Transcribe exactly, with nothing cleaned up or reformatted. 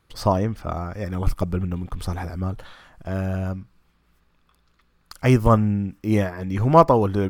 صايم، فيعني الله تقبل منه منكم صالح الأعمال. أيضا يعني هو ما طول